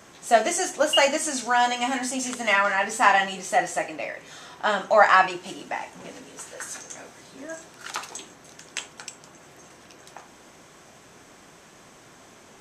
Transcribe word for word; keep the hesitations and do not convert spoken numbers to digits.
So this is, let's say this is running one hundred cc's an hour and I decide I need to set a secondary um, or I V piggyback. I'm going to use this over here.